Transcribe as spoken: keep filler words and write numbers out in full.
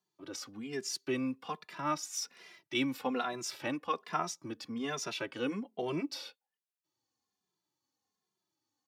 des Wheelspin Podcasts, dem Formel eins Fan Podcast mit mir, Sascha Grimm und